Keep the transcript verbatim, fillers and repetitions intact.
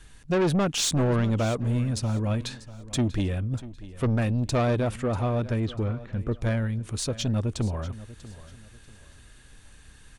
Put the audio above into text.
There is much snoring about me as I write, two p.m, from men tired after a hard day's work and preparing for such another tomorrow.